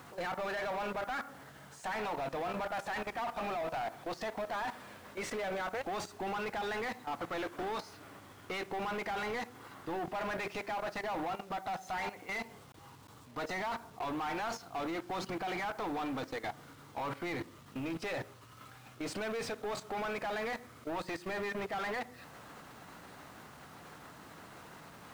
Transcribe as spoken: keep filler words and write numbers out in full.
तो यहाँ पे हो जाएगा वन बटा साइन होगा, तो वन बटा साइन का क्या फॉर्मूला होता है, कोसेक होता है, इसलिए हम यहाँ पे कोस कॉमन निकाल लेंगे। यहाँ पे पहले कोस ए कॉमन निकालेंगे, तो ऊपर में देखिए क्या बचेगा, वन बटा साइन ए बचेगा और माइनस, और ये कोस निकल गया तो वन बचेगा। और फिर नीचे इसमें भी इसे कोस कॉमन निकालेंगे, कोस इसमें भी निकालेंगे,